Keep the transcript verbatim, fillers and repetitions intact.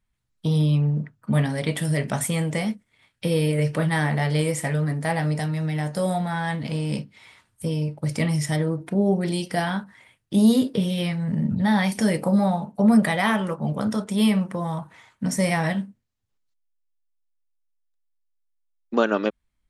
y bueno, derechos del paciente. Eh, después nada, la ley de salud mental a mí también me la toman, eh, eh, cuestiones de salud pública y eh, nada, esto de cómo, cómo encararlo, con cuánto tiempo, no sé, a ver. Bueno, me